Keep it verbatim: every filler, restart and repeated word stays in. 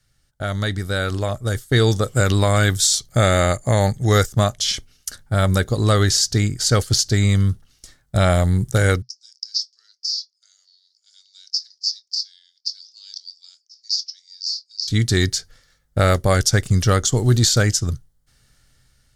Uh, maybe their li- they feel that their lives uh, aren't worth much. Um, they've got low esteem, self-esteem. Um, they're, they're desperate, um, and they're tempted to, to hide all that history as, as you did uh, by taking drugs. What would you say to them?